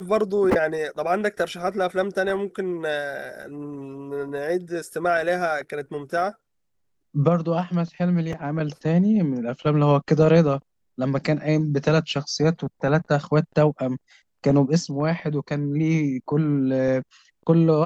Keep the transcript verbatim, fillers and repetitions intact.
برضو يعني طب عندك ترشيحات لأفلام تانية ممكن آه، ن- نعيد استماع إليها كانت ممتعة؟ برضو أحمد حلمي ليه عمل تاني من الأفلام اللي هو كده رضا، لما كان قايم بثلاث شخصيات والثلاثة أخوات توأم كانوا باسم واحد، وكان ليه كل كل